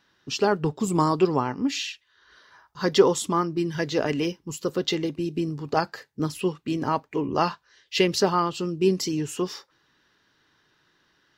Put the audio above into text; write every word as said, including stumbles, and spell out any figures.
dokuz mağdur varmış. Hacı Osman bin Hacı Ali, Mustafa Çelebi bin Budak, Nasuh bin Abdullah, Şemsi Hatun binti Yusuf,